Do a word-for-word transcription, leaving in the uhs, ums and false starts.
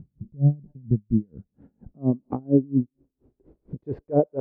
Dad, the beer. Um, I'm just got